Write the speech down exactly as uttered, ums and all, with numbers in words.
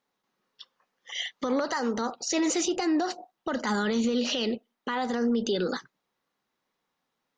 Por lo tanto, se necesitan dos portadores del gen para transmitirla.